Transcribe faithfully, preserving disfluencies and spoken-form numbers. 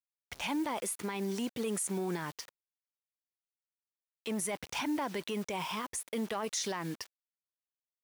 September ist mein Lieblingsmonat. Im September beginnt der Herbst in Deutschland.